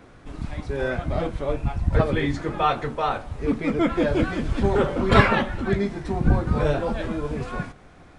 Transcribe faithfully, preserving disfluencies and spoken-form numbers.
Yeah, hopefully, hopefully he's good bad, good bad. It'll be the, yeah, we need to talk, we need, we need to talk more about yeah. not doing this one.